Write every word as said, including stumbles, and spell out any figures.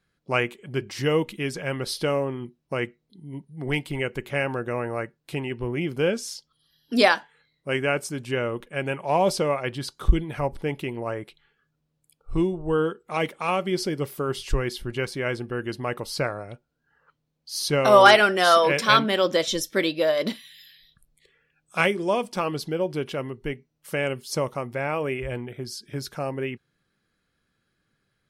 like the joke is Emma Stone like winking at the camera going like, can you believe this? Yeah. Like that's the joke. And then also I just couldn't help thinking like, who were like, obviously the first choice for Jesse Eisenberg is Michael Cera. So Oh, I don't know. And, Tom and Middleditch is pretty good. I love Thomas Middleditch. I'm a big fan of Silicon Valley and his his comedy.